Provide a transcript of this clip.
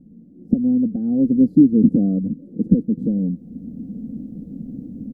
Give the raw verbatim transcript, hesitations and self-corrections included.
Somewhere in the bowels of the Caesars Club is Chris McShane.